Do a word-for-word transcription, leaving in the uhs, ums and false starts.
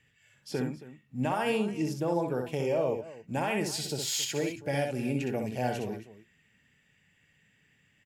So nine is no longer a K O. Nine is just a straight badly injured on the casualty.